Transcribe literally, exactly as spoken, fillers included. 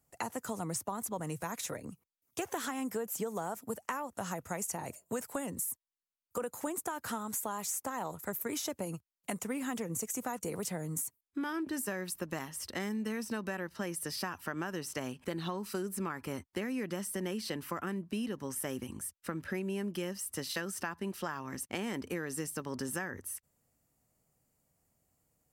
ethical and responsible manufacturing. Get the high-end goods you'll love without the high price tag with Quince. Go to quince.com slash style for free shipping and three sixty-five day returns. Mom deserves the best, and there's no better place to shop for Mother's Day than Whole Foods Market. They're your destination for unbeatable savings, from premium gifts to show-stopping flowers and irresistible desserts.